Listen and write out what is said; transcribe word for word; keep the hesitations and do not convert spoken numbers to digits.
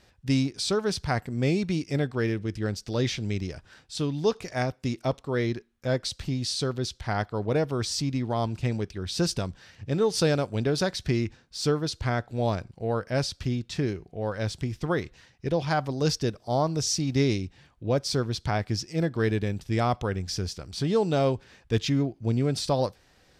The service pack may be integrated with your installation media. So look at the Upgrade X P service pack or whatever C D ROM came with your system, and it'll say on it Windows X P Service Pack one or S P two or S P three. It'll have listed on the C D what service pack is integrated into the operating system. So you'll know that you, when you install it,